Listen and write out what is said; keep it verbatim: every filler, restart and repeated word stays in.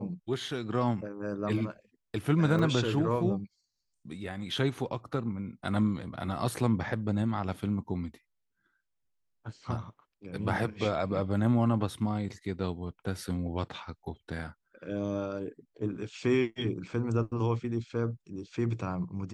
وش اجرام. آه، ال- لما الفيلم ده آه، انا وش اجرام بشوفه، لما يعني شايفه اكتر من انا انا اصلا بحب انام على فيلم كوميدي. جميل بحب أوي. ابقى بنام وانا بسمايل كده وببتسم وبضحك وبتاع. آه، الإفيه الفيلم ده اللي هو فيه الإفيه الإفيه بتاع مدير